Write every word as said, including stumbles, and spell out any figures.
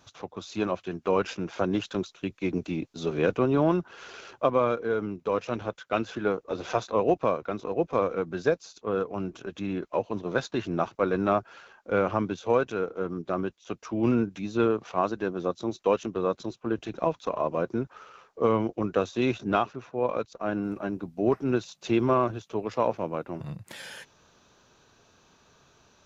fokussieren auf den deutschen Vernichtungskrieg gegen die Sowjetunion. Aber ähm, Deutschland hat ganz viele, also fast Europa, ganz Europa äh, besetzt äh, und die auch unsere westlichen Nachbarländer äh, haben bis heute äh, damit zu tun, diese Phase der Besatzungs-, deutschen Besatzungspolitik aufzuarbeiten. Äh, und das sehe ich nach wie vor als ein, ein gebotenes Thema historischer Aufarbeitung. Mhm.